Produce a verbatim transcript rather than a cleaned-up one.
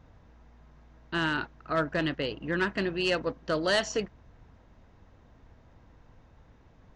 uh, are going to be. You're not going to be able, the less